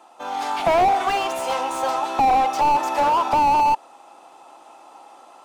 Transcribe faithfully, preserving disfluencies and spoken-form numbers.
Oh, we've seen some hard times go by.